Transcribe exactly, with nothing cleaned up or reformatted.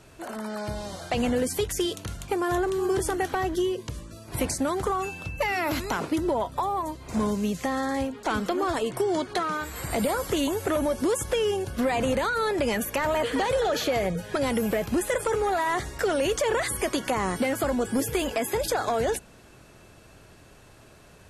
Pengen nulis fiksi, eh malah lembur sampai pagi. Fix nongkrong, eh tapi bohong. Mau me time, tante malah ikutan. Adulting perlu mood boosting. Ready it on dengan Scarlett Body Lotion. Mengandung breath booster formula, kulit cerah seketika. Dan for mood boosting essential oils